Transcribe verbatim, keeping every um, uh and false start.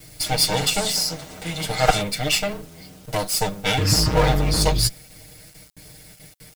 researchers to have the intuition that some base or even substance